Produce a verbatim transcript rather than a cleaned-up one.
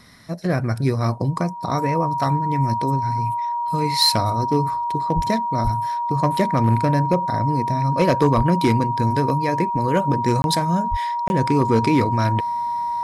Đó, tức là mặc dù họ cũng có tỏ vẻ quan tâm nhưng mà tôi lại hơi sợ. Tôi tôi không chắc là tôi không chắc là mình có nên kết bạn với người ta không. Ý là tôi vẫn nói chuyện bình thường, tôi vẫn giao tiếp mọi người rất bình thường, không sao hết. Đó là kiểu về cái vụ mà